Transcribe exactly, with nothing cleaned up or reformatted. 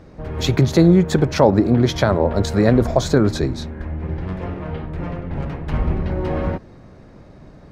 She continued to patrol the English Channel until the end of hostilities.